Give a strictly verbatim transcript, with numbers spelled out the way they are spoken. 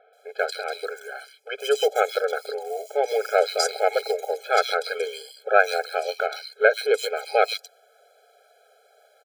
จากทหารเรือวิทยุเพื่อความตระหนักรู้ข้อมูลข่าวสารความมั่นคงของชาติทางทะเลรายงานข่าวอากาศและเทียบเวลามาตร